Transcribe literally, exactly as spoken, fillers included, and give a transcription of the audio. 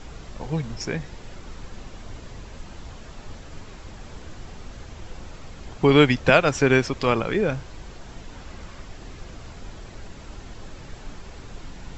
Uy, no sé. Puedo evitar hacer eso toda la vida.